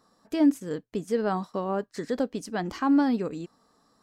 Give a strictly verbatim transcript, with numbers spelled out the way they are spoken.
电子笔记本和纸质的笔记本它们有一